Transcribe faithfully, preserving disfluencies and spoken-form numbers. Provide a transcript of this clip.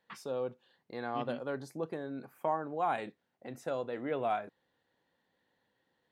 episode, you know, mm-hmm. they're, they're just looking far and wide until they realize